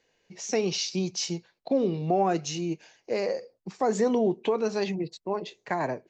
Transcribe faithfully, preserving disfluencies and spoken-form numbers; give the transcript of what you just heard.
sem cheat, com mod, é, fazendo todas as missões. Cara,